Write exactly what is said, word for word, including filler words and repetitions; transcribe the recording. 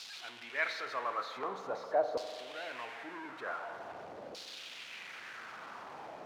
amb diverses elevacions d'escassa altura en el punt mitjà.